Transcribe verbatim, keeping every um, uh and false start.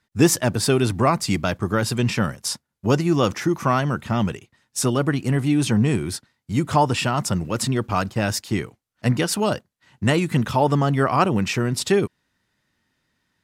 This episode is brought to you by Progressive Insurance. Whether you love true crime or comedy, celebrity interviews or news, you call the shots on what's in your podcast queue. And guess what? Now you can call them on your auto insurance too.